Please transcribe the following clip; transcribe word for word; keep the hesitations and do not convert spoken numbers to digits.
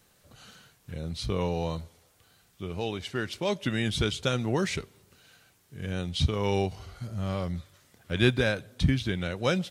And so uh, the Holy Spirit spoke to me and said, it's time to worship. And so um, I did that Tuesday night. Wednesday